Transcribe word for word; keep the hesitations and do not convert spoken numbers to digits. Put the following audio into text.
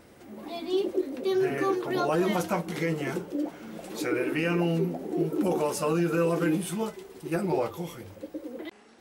Eh, como la isla es tan pequeña, se desvían un, un poco al salir de la península y ya no la cogen.